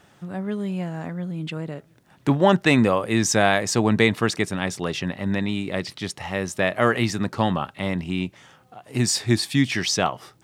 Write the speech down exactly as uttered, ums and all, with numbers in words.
I really, uh, I really enjoyed it. The one thing, though, is uh, so when Bane first gets in isolation, and then he uh, just has that, or he's in the coma, and he, uh, his his future self